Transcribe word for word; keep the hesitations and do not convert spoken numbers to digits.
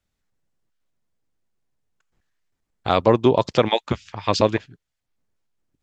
آه، برضو اكتر موقف حصل لي.